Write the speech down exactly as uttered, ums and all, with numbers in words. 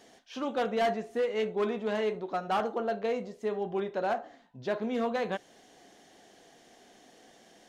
शुरू कर दिया, जिससे एक गोली जो है एक दुकानदार को लग गई, जिससे वो बुरी तरह जख्मी हो गए।